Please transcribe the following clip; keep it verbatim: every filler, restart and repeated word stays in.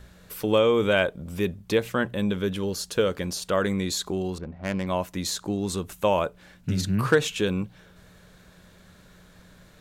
flow that the different individuals took in starting these schools and handing off these schools of thought, these mm-hmm. Christian